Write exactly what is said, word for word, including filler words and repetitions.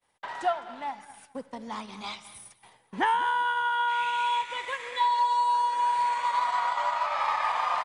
Don't mess with the lioness. No!